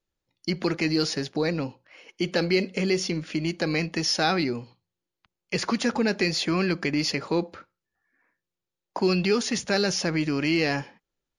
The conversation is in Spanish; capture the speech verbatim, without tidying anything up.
y porque Dios es bueno, y también Él es infinitamente sabio. Escucha con atención lo que dice Job. Con Dios está la sabiduría,